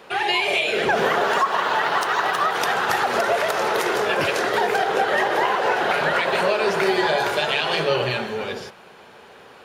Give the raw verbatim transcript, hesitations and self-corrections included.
What is the, uh, the Ally Lohan voice?